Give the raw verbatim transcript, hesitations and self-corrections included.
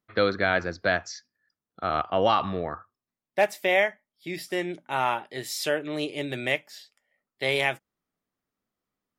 those guys as bets uh, a lot more. That's fair. Houston uh, is certainly in the mix. They have